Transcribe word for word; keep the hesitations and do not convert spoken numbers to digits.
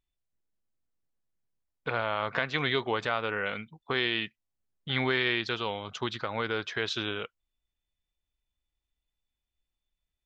呃，刚进入一个国家的人会因为这种初级岗位的缺失，